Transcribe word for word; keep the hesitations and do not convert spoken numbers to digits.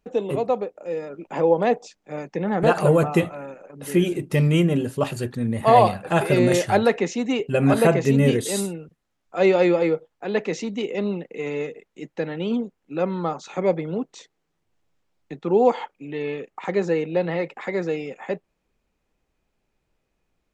الغضب آه، هو مات، آه، تنين مات لا هو لما الت... آه، في التنين اللي في لحظة النهاية اه آخر إيه، قال مشهد لك يا سيدي لما قال لك يا خد سيدي دينيريس. ان ايوه ايوه ايوه قال لك يا سيدي ان إيه، التنانين لما صاحبها بيموت بتروح لحاجه زي اللا نهايه، حاجه زي حته